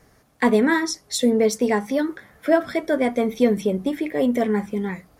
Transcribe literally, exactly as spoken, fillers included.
Además, su investigación fue objeto de atención científica internacional.